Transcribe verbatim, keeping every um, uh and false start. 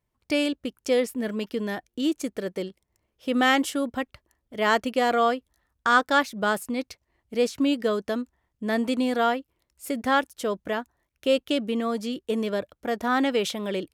cocktail pictures നിർമ്മിക്കുന്ന ഈ ചിത്രത്തിൽ Himanshu Bhat, Radhika Roy, Akash bassinet, Rashmi Gautam, Nandini Rai, Siddharth Chopra, K K Binoji എന്നിവർ പ്രധാന വേഷങ്ങളിൽ